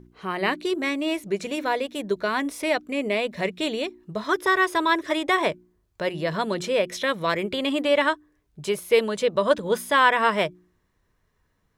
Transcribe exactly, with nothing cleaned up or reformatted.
हालाँकि मैंने इस बिजली वाले की दुकान से अपने नए घर के लिए बहुत सारा सामान खरीदा है, पर यह मुझे एक्स्ट्रा वारंटी नहीं दे रहा, जिससे मुझे बहुत गुस्सा आ रहा है।